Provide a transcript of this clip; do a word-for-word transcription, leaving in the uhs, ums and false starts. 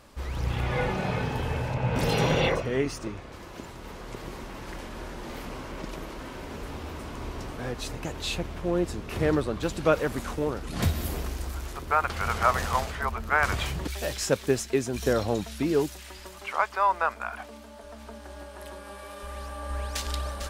Tasty. Reg, they got checkpoints and cameras on just about every corner. That's the benefit of having home field advantage. Except this isn't their home field. Try telling them that.